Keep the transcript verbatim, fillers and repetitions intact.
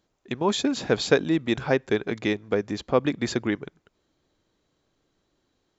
Emotions have sadly been heightened again by this public disagreement.